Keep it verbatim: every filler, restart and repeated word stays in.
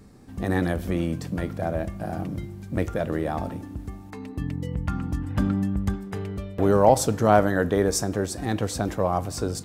an N F V to make that a, um, make that a reality. We are also driving our data centers and our central offices